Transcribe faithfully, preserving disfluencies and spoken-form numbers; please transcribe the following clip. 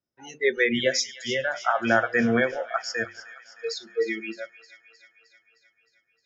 Nadie debería siquiera hablar de nuevo acerca de superioridad.